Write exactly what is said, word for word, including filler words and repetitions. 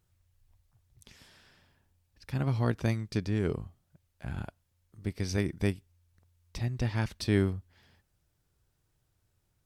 It's kind of a hard thing to do uh, because they, they tend to have to